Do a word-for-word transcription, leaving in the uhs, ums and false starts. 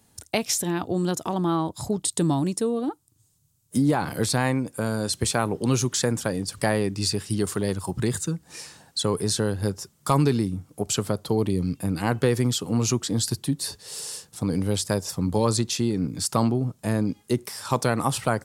extra om dat allemaal goed te monitoren? Ja, er zijn uh, speciale onderzoekscentra in Turkije die zich hier volledig op richten. Zo is er het Kandilli Observatorium en Aardbevingsonderzoeksinstituut van de Universiteit van Boğaziçi in Istanbul. En ik had daar een afspraak